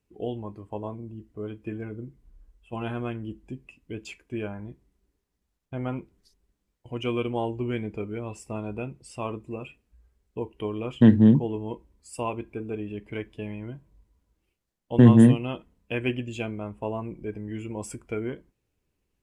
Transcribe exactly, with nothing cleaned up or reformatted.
olmadı falan deyip böyle delirdim. Sonra hemen gittik ve çıktı yani. Hemen hocalarım aldı beni tabii hastaneden sardılar. Doktorlar Hı hı. kolumu sabitlediler iyice kürek kemiğimi. Hı Ondan hı. sonra eve gideceğim ben falan dedim. Yüzüm asık tabii.